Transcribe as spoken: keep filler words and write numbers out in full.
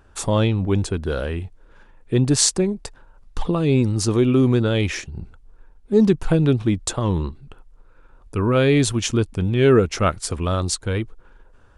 fine winter day, in distinct planes of illumination, independently toned. The rays which lit the nearer tracts of landscape